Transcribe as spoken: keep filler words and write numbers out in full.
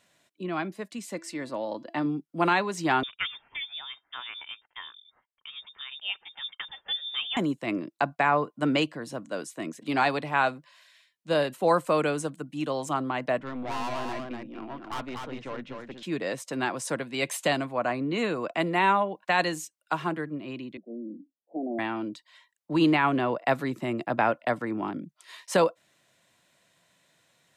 You know, I'm fifty-six years old, and when I was young, anything about the makers of those things. You know, I would have the four photos of the Beatles on my bedroom wall, and I, you know, obviously George is the cutest, and that was sort of the extent of what I knew. And now that is a one hundred eighty degree turnaround. We now know everything about everyone. So